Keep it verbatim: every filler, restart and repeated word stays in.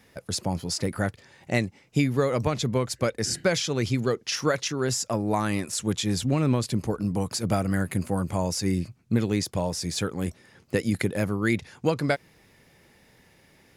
Responsible Statecraft. And he wrote a bunch of books, but especially he wrote Treacherous Alliance, which is one of the most important books about American foreign policy, Middle East policy, certainly, that you could ever read. Welcome back.